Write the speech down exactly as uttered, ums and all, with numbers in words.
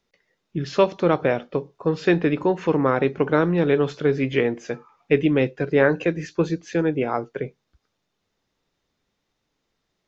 Il software aperto consente di conformare i programmi alle nostre esigenze e di metterli anche a disposizione di altri.